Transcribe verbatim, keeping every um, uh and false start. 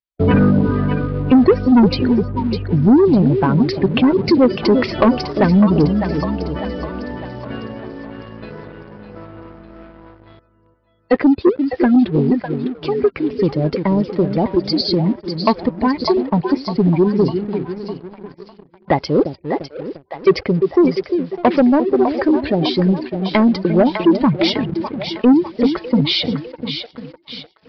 In this video, we learn about the characteristics of sine waves. A complete sound wave can be considered as the repetition of the pattern of a single wave. That is, it consists of a number of compressions and rarefaction in succession.